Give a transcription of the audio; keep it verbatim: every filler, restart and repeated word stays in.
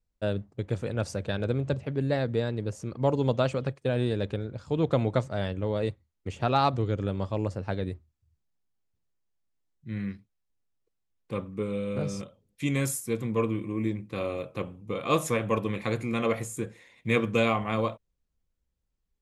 بتكافئ نفسك يعني، دام انت بتحب اللعب يعني، بس برضه ما تضيعش وقتك كتير عليه، لكن خده كمكافأة يعني، اللي هو ايه، مش هلعب غير لما اخلص الحاجة دي. امم. طب بس. آه، في ناس لازم برضو يقولوا لي انت، طب اه صحيح برضو من الحاجات اللي انا بحس ان هي بتضيع معايا وقت